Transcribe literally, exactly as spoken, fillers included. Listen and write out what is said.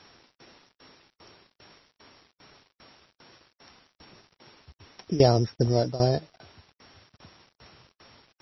Yeah, I'm stood right by it.